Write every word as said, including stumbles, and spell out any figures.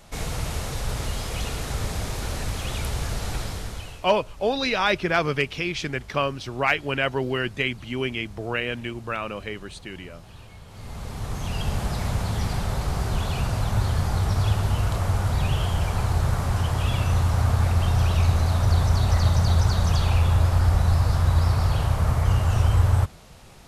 Oh, only I could have a vacation that comes right whenever we're debuting a brand new Brown O'Haver studio.